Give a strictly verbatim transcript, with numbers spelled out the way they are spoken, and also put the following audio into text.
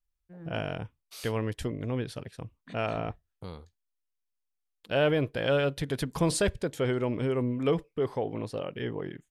Mm. Uh, det var de ju tvungna att visa liksom. Uh, mm. Jag vet inte, jag tyckte typ konceptet för hur de, hur de la upp showen och sådär, det var ju